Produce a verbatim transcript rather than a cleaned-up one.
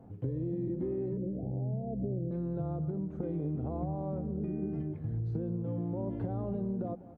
Baby, I've been, I've been praying hard. Said no more counting dollars.